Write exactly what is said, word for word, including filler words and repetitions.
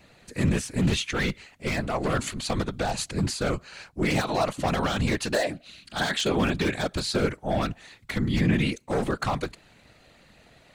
in this industry and uh, learn from some of the best. And so we have a lot of fun around here today. I actually want to do an episode on community over competition.